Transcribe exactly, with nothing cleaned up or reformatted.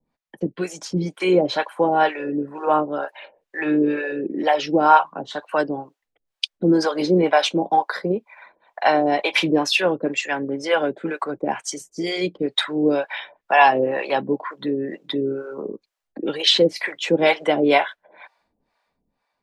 Cette positivité à chaque fois, le le vouloir, heu, le la joie à chaque fois dans dans nos origines est vachement ancrée. Heu et puis bien sûr, comme tu viens de le dire, heu, tout le côté artistique, tout, heu, voilà, heu, il y a beaucoup de de richesse culturelle derrière.